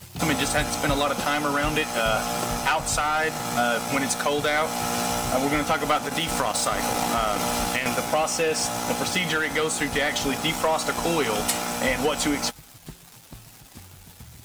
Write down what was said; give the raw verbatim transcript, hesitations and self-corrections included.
I just had to spend a lot of time around it uh, outside uh, when it's cold out. Uh, we're going to talk about the defrost cycle uh, and the process, the procedure it goes through to actually defrost a coil and what to expect.